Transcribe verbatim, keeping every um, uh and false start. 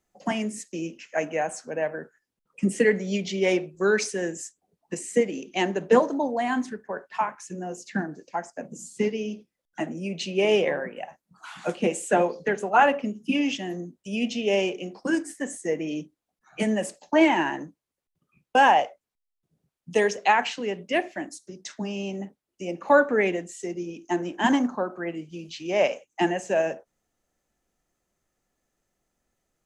plain speak, I guess, whatever, considered the U G A versus the city. And the buildable lands report talks in those terms. It talks about the city and the U G A area. Okay, so there's a lot of confusion. The U G A includes the city in this plan, but there's actually a difference between the incorporated city and the unincorporated U G A. And it's a